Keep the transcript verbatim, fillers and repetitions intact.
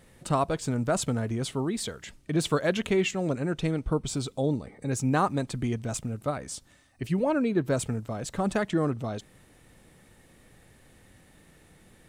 topics and investment ideas for research. It is for educational and entertainment purposes only, and is not meant to be investment advice. If you want or need investment advice, contact your own advisor.